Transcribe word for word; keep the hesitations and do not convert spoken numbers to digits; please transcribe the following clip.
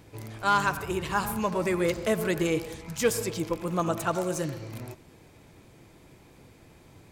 I have to eat half my body weight every day just to keep up with my metabolism.